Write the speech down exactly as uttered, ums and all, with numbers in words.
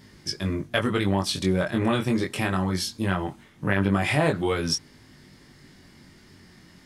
And everybody wants to do that. And one of the things that Ken always, you know, rammed in my head was